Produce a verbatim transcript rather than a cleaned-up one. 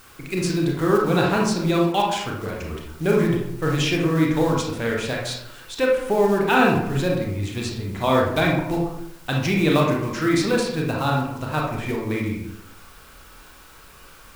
The incident occurred when a handsome young Oxford graduate, noted for his chivalry towards the fair sex, stepped forward and, presenting his visiting card, bank book and genealogical tree, solicited the hand of the hapless young lady.